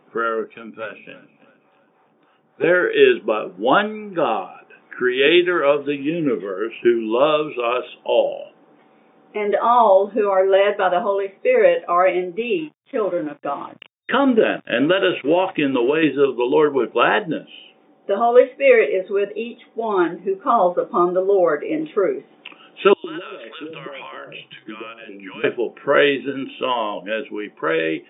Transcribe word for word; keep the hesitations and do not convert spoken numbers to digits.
prayer of confession. There is but one God, creator of the universe, who loves us all. And all who are led by the Holy Spirit are indeed children of God. Come then, and let us walk in the ways of the Lord with gladness. The Holy Spirit is with each one who calls upon the Lord in truth. So let us lift our hearts to God in joyful praise and song as we pray